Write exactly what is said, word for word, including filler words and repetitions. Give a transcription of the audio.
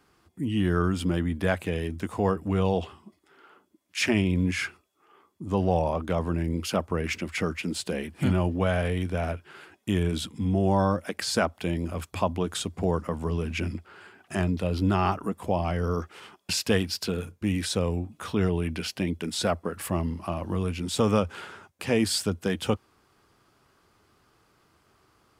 years, maybe decade, the court will change the law governing separation of church and state hmm. in a way that is more accepting of public support of religion and does not require states to be so clearly distinct and separate from uh, religion. So the case that they took